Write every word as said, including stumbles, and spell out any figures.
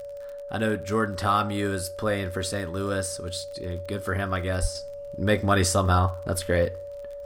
I know Jordan Tomu is playing for Saint Louis, which is good for him, I guess. Make money somehow. That's great.